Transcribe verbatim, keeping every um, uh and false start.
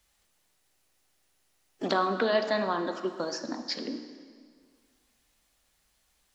Down to earth and wonderful person, actually.